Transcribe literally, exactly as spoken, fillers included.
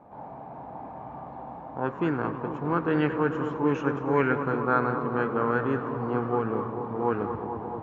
Афина, почему ты не хочешь слушать волю, когда она тебе говорит не волю, волю?